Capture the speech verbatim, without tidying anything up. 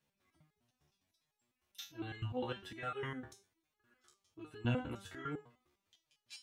and then hold it together with the nut and screw.